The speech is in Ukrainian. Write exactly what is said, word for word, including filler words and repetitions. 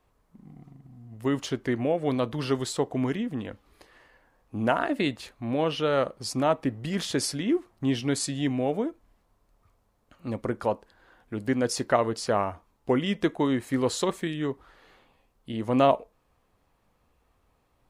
вивчити мову на дуже високому рівні, навіть може знати більше слів, ніж носії мови. Наприклад, людина цікавиться політикою, філософією, і вона